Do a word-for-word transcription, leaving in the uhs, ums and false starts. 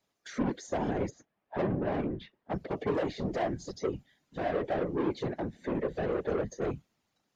Troop size, home range, and population density vary by region and food availability.